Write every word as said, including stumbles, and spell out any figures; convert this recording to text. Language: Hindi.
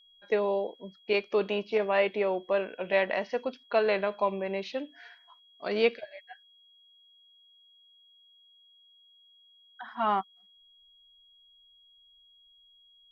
हो, केक तो नीचे व्हाइट या ऊपर रेड, ऐसे कुछ कर लेना कॉम्बिनेशन। और ये कर लेना। हाँ